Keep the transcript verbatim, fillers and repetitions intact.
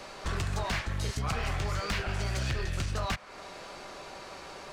It's a camp order, ladies in a super star.